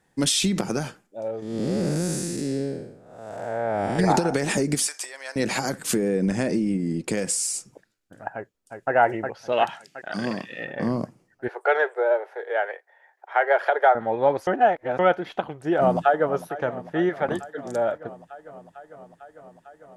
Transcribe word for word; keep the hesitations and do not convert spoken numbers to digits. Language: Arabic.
مشيه بعدها. المدرب هيلحق يجي في ست ايام يعني يلحقك في نهائي كاس. حاجه حاجه عجيبه الصراحه يعني. اه بيفكرني يعني حاجه خارجه عن الموضوع بس يعني مش تاخد دقيقه ولا حاجه، بس كان في فريق في